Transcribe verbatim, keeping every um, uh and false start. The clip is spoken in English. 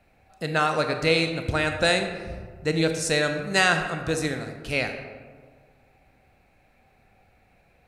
and not like a date and a planned thing, then you have to say to them, nah, I'm busy tonight, can't.